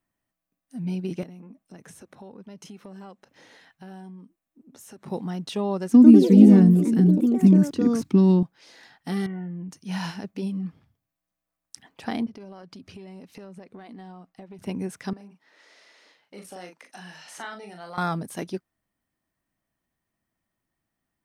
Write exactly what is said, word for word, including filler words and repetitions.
And maybe getting like support with my teeth will help um, support my jaw. There's all these reasons and things to explore. And yeah, I've been trying to do a lot of deep healing. It feels like right now everything is coming. It's like uh, sounding an alarm. It's like you're